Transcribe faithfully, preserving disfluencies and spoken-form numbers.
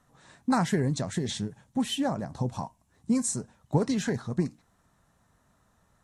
纳税人缴税时不需要两头跑，因此国地税合并